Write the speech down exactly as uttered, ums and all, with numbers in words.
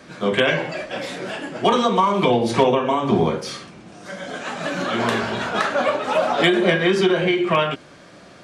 Okay? What do the Mongols call their Mongoloids? And, and is it a hate crime?